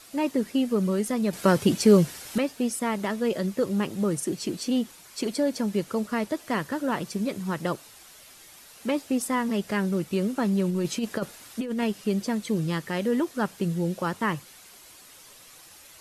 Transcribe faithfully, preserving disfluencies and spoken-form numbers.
Ngay từ khi vừa mới gia nhập vào thị trường, Betvisa đã gây ấn tượng mạnh bởi sự chịu chi, chịu chơi trong việc công khai tất cả các loại chứng nhận hoạt động. Betvisa ngày càng nổi tiếng và nhiều người truy cập, điều này khiến trang chủ nhà cái đôi lúc gặp tình huống quá tải.